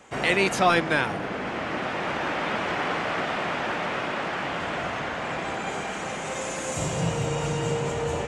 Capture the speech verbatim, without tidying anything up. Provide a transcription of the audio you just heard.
Any time now.